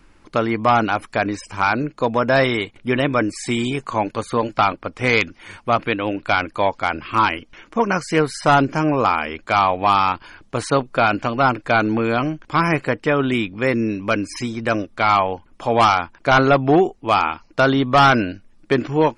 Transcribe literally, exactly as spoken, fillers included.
ตาลิบานอัฟกานิสถานก็บ่ได้อยู่ในบัญชีของกระทรวงต่างประเทศว่าเป็นองค์การก่อการร้ายพวกนักเชี่ยวชาญทั้งหลายกล่าวว่าประสบการณ์ทางด้านการเมืองพาให้เขาเจ้าหลีกเว้นบัญชีดังกล่าวเพราะว่าการระบุว่าตาลิบานเป็นพวก